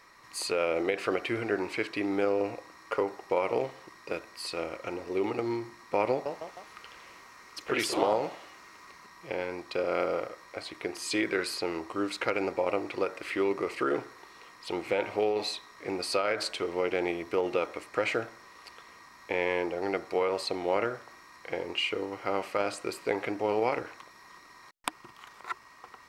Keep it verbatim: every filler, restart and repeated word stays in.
It's uh, made from a two hundred fifty milliliter Coke bottle. That's uh, an aluminum bottle. It's pretty small, and uh, as you can see, there's some grooves cut in the bottom to let the fuel go through, some vent holes in the sides to avoid any buildup of pressure, and I'm going to boil some water and show how fast this thing can boil water.